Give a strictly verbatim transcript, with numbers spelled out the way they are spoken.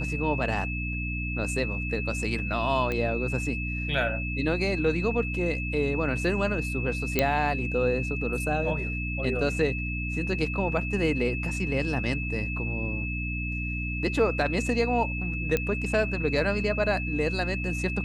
así como para, no sé, pues, conseguir novia o cosas así. Claro. Sino que lo digo porque, eh, bueno, el ser humano es súper social y todo eso, tú lo sabes. Obvio, obvio. Entonces, siento que es como parte de leer, casi leer la mente. Es como... De hecho, también sería como, después quizás desbloquear una habilidad para leer la mente en ciertos